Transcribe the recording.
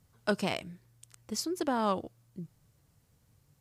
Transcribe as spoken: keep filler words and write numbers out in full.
Okay, this one's about